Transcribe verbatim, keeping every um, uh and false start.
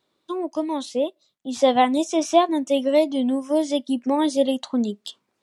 Quand les travaux ont commencé, il s'avère nécessaire d'intégrer de nouveaux équipements électroniques.